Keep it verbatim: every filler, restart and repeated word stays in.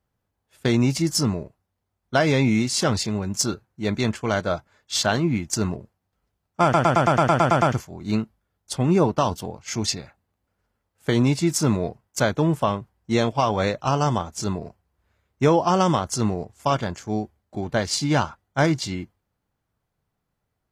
腓尼基字母来源于象形文字演变出来的闪语字母，二是辅音，从右到左书写。腓尼基字母在东方演化为阿拉玛字母，由阿拉玛字母发展出古代西亚、埃及、